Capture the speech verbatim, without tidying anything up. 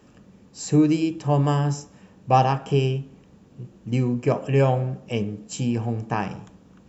Sudhir Thomas Vadaketh Liew Geok Leong and Chee Hong Tat